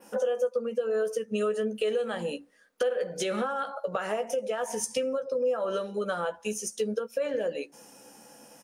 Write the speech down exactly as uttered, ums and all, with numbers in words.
कचऱ्याचं तुम्ही तर व्यवस्थित नियोजन केलं नाही तर जेव्हा बाहेरच्या ज्या सिस्टीमवर तुम्ही अवलंबून आहात ती सिस्टीम तर फेल झाली